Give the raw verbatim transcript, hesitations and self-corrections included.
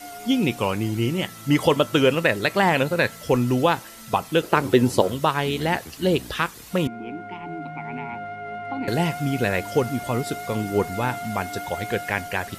ยิ่งในกรณีนี้เนี่ยมีคนมาเตือนตั้งแต่แรกๆนะตั้งแต่คนรู้ว่าบัตรเลือกตั้งเป็นสองใบและเลขพรรคไม่เหมือนกันต่างๆนานาตั้งแต่แรกมีหลายๆคนมีความรู้สึกกังวลว่ามันจะก่อให้เกิดการกาผิด